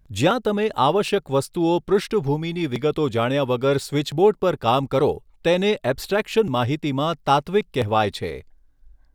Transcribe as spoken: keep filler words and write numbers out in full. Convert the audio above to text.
જ્યાં તમે આવશ્યક વસ્તુઓ પૃષ્ઠભૂમિની વિગતો જાણ્યા વગર સ્વિચબોર્ડ પર કામ કરો તેને એબ્સ્ટ્રેક્શન માહિતીમાં તાત્વિક કહેવાય છે.